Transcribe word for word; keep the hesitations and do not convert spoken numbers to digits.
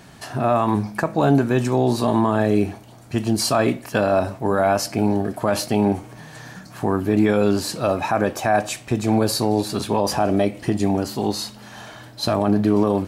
A um, couple individuals on my Pigeon site uh, were asking, requesting for videos of how to attach pigeon whistles as well as how to make pigeon whistles. So I wanted to do a little